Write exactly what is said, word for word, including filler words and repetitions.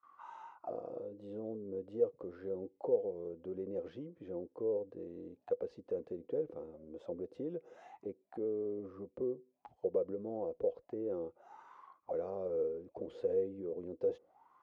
Heu, disons de me dire que j'ai encore, heu, de l'énergie, j'ai encore des capacités intellectuelles, enfin me semble-t-il et que je peux probablement apporter un voilà, heu, conseil, orientation.